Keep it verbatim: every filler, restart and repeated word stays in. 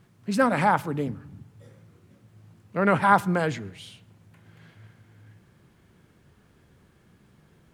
He's not a half redeemer. There are no half measures.